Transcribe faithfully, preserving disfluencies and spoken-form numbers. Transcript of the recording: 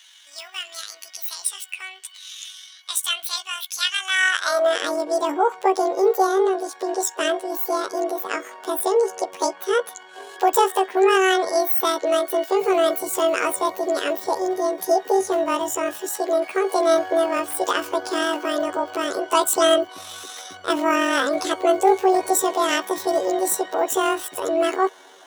Yoga mehr in die Gesellschaft kommt. Er stammt selber aus Kerala, einer Ayurveda-Hochburg in Indien, und ich bin gespannt, wie sehr ihn das auch persönlich geprägt hat. Botschafter Kumaran ist seit neunzehnhundertfünfundneunzig schon im Auswärtigen Amt für Indien tätig und war da schon auf verschiedenen Kontinenten. Er war auf Südafrika, er war in Europa, in Deutschland. Er war in Kathmandu politischer Berater für die indische Botschaft in Marokko.